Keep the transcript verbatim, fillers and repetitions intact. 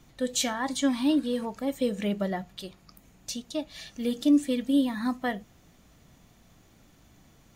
तो चार जो हैं ये हो गए फेवरेबल आपके, ठीक है। लेकिन फिर भी यहाँ पर